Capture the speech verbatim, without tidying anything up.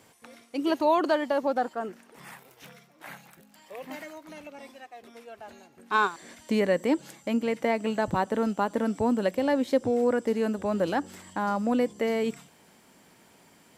ఇంట్లో తోడు దడిట పోతారు కందు ತೀರತೆ ಎಂಕ್ಲೆತ್ತೆ ಅಗಲ್ದ ಪಾತ್ರ ಒಂದು ಪಾತ್ರ ಒಂದು ಪೋಂದಲ್ಲ ಕೆಲ ವಿಷಯ ಪೂರ ತಿರಿ ಒಂದು ಪೋಂದಲ್ಲ ಮೂಲೆತ್ತೆ